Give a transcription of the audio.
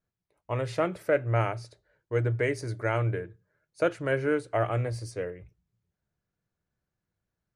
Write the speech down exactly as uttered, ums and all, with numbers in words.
On a shunt-fed mast, where the base is grounded, such measures are unnecessary.